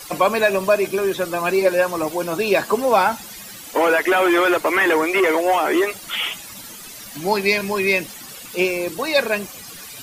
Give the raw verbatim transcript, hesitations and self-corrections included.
Pamela Lombardi y Claudio Santamaría le damos los buenos días. ¿Cómo va? Hola Claudio, hola Pamela, buen día, ¿cómo va? ¿Bien? Muy bien, muy bien. Eh, voy a arrancar